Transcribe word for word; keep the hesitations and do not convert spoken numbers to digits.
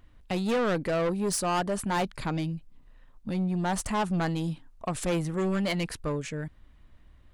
A year ago you saw this night coming, when you must have money or face ruin and exposure.